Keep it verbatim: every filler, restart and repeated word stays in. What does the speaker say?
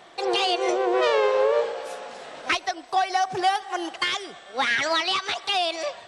ngay ai từng coi lơ phơi mình tan quả lúa lem mấy tiền